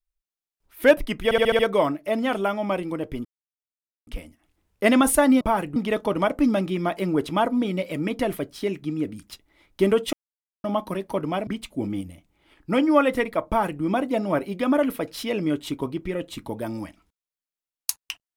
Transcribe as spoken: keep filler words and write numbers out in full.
Faith Kipyegon en nyar lang'o maringo ne piny Kenya. En ema sani par gi rekod mar piny mangima e ng'wech mar mine e mita aluf achiel gi mia abich. Kendo chono mako rekod mar bich kuom mine. Nonyuole tarik apar dwe mar Januar higa mar aluf achiel mia ochiko gi piero ochiko gang'wen.